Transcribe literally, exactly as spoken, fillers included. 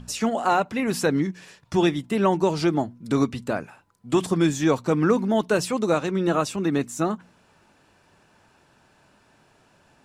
a appelé le SAMU pour éviter l'engorgement de l'hôpital. D'autres mesures comme l'augmentation de la rémunération des médecins